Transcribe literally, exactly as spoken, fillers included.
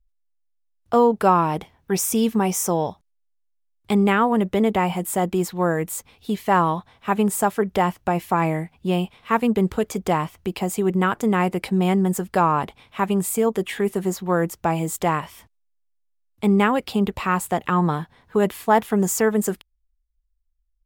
O God, receive my soul. And now when Abinadi had said these words, he fell, having suffered death by fire, yea, having been put to death because he would not deny the commandments of God, having sealed the truth of his words by his death. And now it came to pass that Alma, who had fled from the servants of